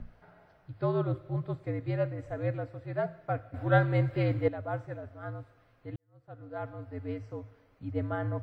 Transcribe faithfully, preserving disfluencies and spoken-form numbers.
y todos los puntos que debiera de saber la sociedad, particularmente el de lavarse las manos, el de no saludarnos de beso y de mano.